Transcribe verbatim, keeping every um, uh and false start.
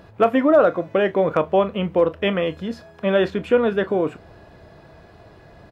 La figura la compré con Japón Import M X, en la descripción les dejo su